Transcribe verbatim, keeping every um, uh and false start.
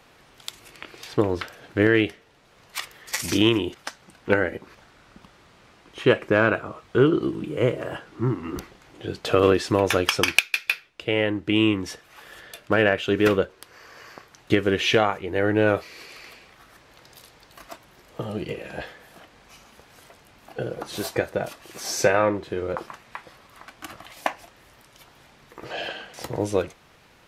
Smells very beany. Alright. Check that out. Ooh, yeah. Mm. Just totally smells like some canned beans. Might actually be able to give it a shot. You never know. Oh, yeah. Uh, it's just got that sound to it. It smells like